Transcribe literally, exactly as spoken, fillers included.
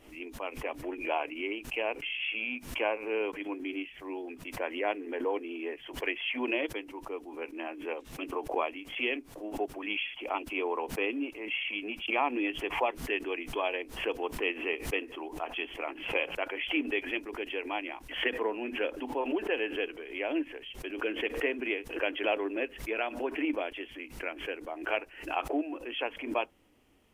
din partea Bulgariei, chiar și chiar primul ministru italian Meloni e sub presiune pentru că guvernează într-o coaliție cu populiști anti-europeni și nici ea nu este foarte doritoare să voteze pentru acest transfer. Dacă știm, de exemplu, că Germania se pronunță după multe rezerve, ea însăși, pentru că în septembrie cancelarul Merz era împotriva acestui transfer bancar, acum și-a schimbat